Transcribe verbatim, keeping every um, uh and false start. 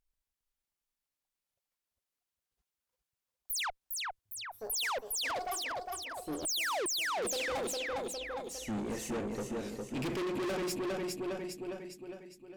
Sí, es cierto, es cierto. ¿Y qué película viste?